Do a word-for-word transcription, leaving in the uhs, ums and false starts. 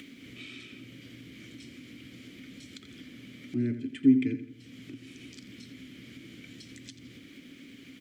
Might have to tweak it.